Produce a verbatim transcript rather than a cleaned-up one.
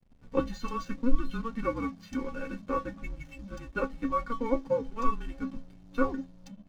Oggi sono al secondo giorno di lavorazione, restate quindi sintonizzati che manca poco. Buona domenica a tutti, ciao!